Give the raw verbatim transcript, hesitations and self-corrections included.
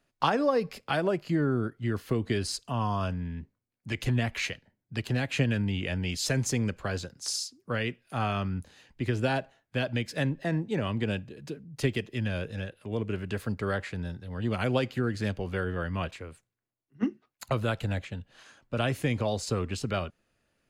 I like I like your your focus on the connection, the connection and the and the sensing the presence, right? Um, because that that makes and and you know I'm gonna d- take it in a in a, a little bit of a different direction than, than where you went. I like your example very very much of mm-hmm. of that connection, but I think also just about